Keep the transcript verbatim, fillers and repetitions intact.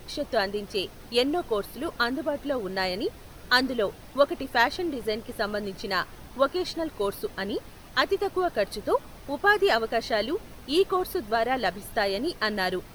భవిష్యత్తు అందించే ఎన్నో కోర్సులు అందుబాటులో ఉన్నాయని, అందులో ఒకటి ఫ్యాషన్ డిజైన్కి సంబంధించిన వొకేషనల్ కోర్సు అని, అతి తక్కువ ఖర్చుతో ఉపాధి అవకాశాలు ఈ కోర్సు ద్వారా లభిస్తాయని అన్నారు.